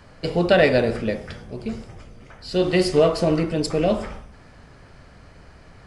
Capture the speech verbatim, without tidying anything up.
होता रहेगा reflect. Okay, so this works on the principle of